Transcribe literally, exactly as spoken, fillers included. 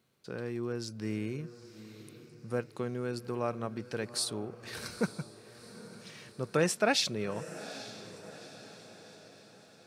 C U S D, Vertcoin U S dolar na Bitrexu. No to je strašný, jo.